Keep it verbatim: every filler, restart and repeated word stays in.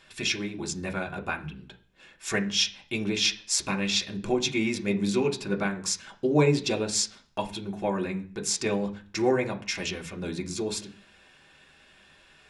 fishery was never abandoned. French, English, Spanish and Portuguese made resort to the banks, always jealous, often quarrelling, but still drawing up treasure from those exhausted